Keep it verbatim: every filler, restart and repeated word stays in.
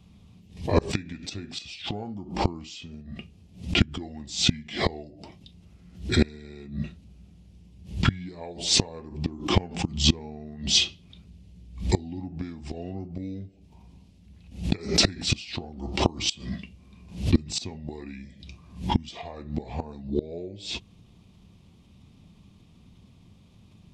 I think it takes a stronger person to go and seek help and be outside of their comfort zones, a little bit vulnerable. That takes a stronger person than somebody who's hiding behind walls.